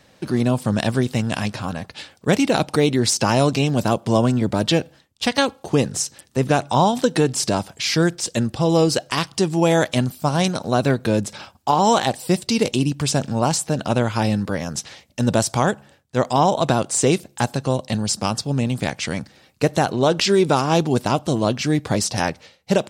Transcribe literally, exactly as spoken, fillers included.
Pellegrino from Everything Iconic. Ready to upgrade your style game without blowing your budget? Check out Quince. They've got all the good stuff, shirts and polos, activewear, and fine leather goods, all at fifty to eighty percent less than other high-end brands. And the best part? They're all about safe, ethical, and responsible manufacturing. Get that luxury vibe without the luxury price tag. Hit up